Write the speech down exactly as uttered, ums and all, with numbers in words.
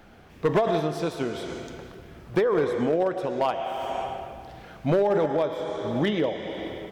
But brothers and sisters, there is more to life, more to what's real